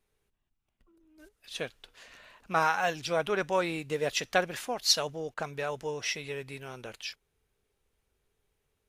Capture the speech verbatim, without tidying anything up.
Certo. Ma il giocatore poi deve accettare per forza o può cambiare o può scegliere di non andarci?